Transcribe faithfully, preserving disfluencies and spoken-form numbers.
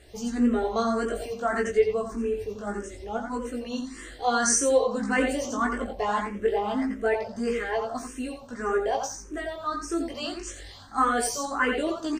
Even Mama with a few products did work for me, a few products did not work for me. Uh, so Good Vibes is not a bad brand, but they have a few products that are not so great. Uh, so I don't think